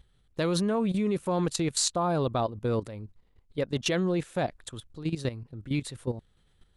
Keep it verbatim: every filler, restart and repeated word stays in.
There was no uniformity of style about the building, yet the general effect was pleasing and beautiful.